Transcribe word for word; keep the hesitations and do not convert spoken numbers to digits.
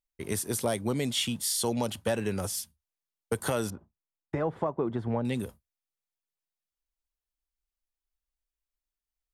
It's it's like women cheat so much better than us because they'll fuck with just one nigga.